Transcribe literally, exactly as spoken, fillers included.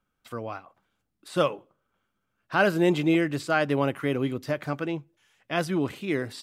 for a while. So how does an engineer decide they want to create a legal tech company? As we will hear,